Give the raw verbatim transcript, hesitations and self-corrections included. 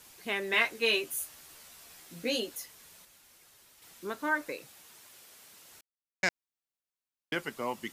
can Matt Gaetz beat McCarthy? Difficult because